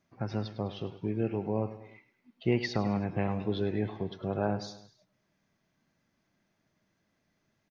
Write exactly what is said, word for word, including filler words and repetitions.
پس از پاسخگویی به ربات که یک سامانه پیامگذاری خودکار است